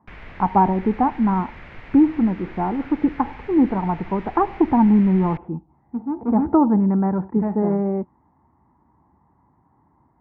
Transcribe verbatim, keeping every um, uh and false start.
απαραίτητα να πείσουμε τους άλλους ότι αυτή είναι η πραγματικότητα, άσχετα αν είναι ή όχι. Mm-hmm, και mm-hmm. αυτό δεν είναι μέρος της... Ε,